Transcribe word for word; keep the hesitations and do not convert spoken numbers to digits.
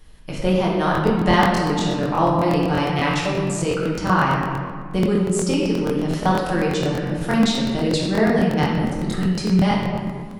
If they had not been bound to each other already by a natural and sacred tie, they would instinctively have felt for each other a friendship that is rarely met with between two men.